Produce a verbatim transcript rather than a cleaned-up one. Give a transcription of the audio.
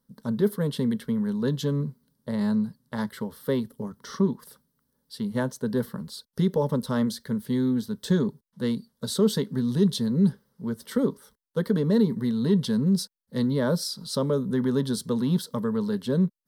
uh, differentiating between religion and actual faith or truth. See, that's the difference. People oftentimes confuse the two. They associate religion with truth. There could be many religions, and yes, some of the religious beliefs of a religion